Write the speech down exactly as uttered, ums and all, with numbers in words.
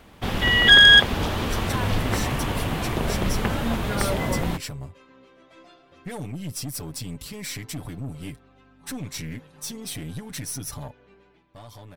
什么？让我们一起走进天时智慧牧业，种植精选优质饲草，把好奶。